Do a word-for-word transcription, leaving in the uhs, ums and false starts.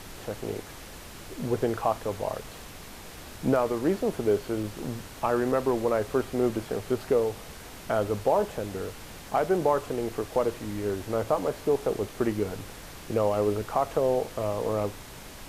techniques within cocktail bars. Now the reason for this is I remember when I first moved to San Francisco as a bartender, I've been bartending for quite a few years and I thought my skill set was pretty good. You know, I was a cocktail uh, or a